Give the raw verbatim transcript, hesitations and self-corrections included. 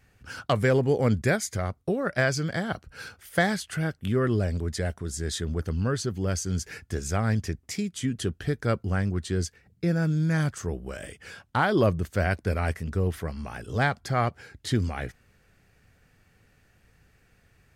Available on desktop or as an app. Fast-track your language acquisition with immersive lessons designed to teach you to pick up languages in a natural way. I love the fact that I can go from my laptop to my